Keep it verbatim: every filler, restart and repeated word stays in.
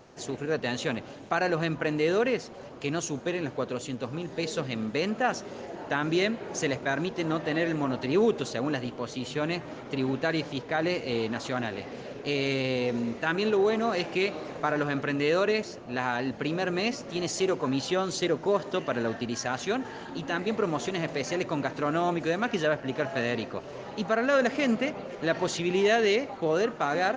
sufrir retenciones. Para los emprendedores que no superen los cuatrocientos mil pesos en ventas, también se les permite no tener el monotributo según las disposiciones tributarias y fiscales eh, nacionales. Eh, también lo bueno es que para los emprendedores la, el primer mes tiene cero comisión, cero costo para la utilización y también promociones especiales con gastronómico y demás que ya va a explicar Federico. Y para el lado de la gente, la posibilidad de poder pagar